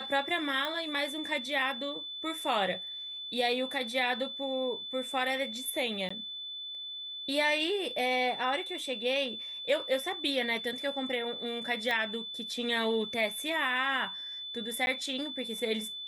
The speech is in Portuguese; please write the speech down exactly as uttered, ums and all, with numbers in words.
própria mala e mais um cadeado por fora. E aí o cadeado por, por fora era de senha. E aí, é, a hora que eu cheguei, eu, eu sabia, né? Tanto que eu comprei um, um cadeado que tinha o T S A, tudo certinho, porque se eles